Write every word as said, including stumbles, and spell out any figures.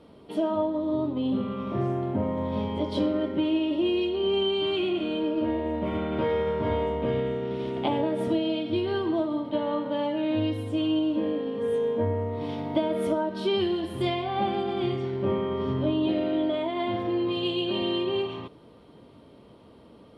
Told me that you would be here, and I swear you moved overseas. That's what you said when you left me.